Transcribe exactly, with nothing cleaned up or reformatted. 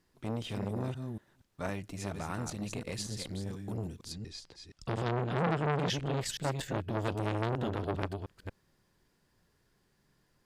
bin ich ja nur, weil diese wahnsinnige Essensmühe unnütz ist. Auf einem anderen Gesprächsblatt für Dorothee Lindner darüber druckte.